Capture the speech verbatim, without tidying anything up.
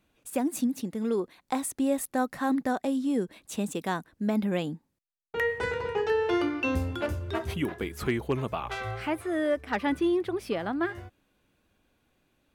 详情请登录 s b s dot com dot a u 前斜杠 mentoring。又被催婚了吧？孩子考上精英中学了吗？